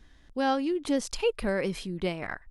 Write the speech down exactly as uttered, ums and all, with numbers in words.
Well, you just take her if you dare.